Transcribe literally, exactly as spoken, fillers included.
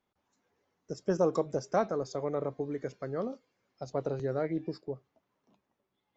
Després del cop d'estat a la Segona República Espanyola, es va traslladar a Guipúscoa.